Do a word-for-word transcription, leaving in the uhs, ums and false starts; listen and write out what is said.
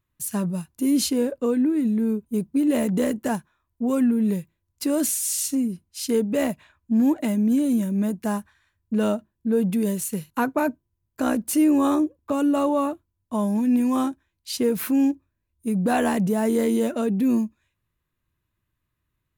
Asaba, tíí ṣe olú-ìlú ìpínlẹ̀ Delta, wó lulẹ̀ tí ó sì ṣe bẹ́ẹ̀ mú ẹ̀mí èèyàn mẹ́ta lọ lójú-ẹsẹ̀. Apá kan tí wọ́n ń kọ́ lọ́wọ́ ọ̀hún ni wọ́n ṣe fún ìgbaradì ayẹyẹ ọdún